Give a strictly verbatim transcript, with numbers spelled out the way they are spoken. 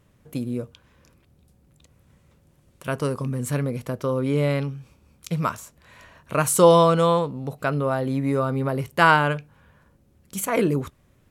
martirio. Trato de convencerme que está todo bien. Es más, razono buscando alivio a mi malestar. Quizá a él le guste